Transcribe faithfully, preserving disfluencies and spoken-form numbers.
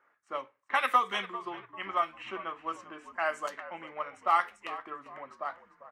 So, kind of felt bamboozled. Amazon shouldn't have listed this as like only one in stock if there was more in stock.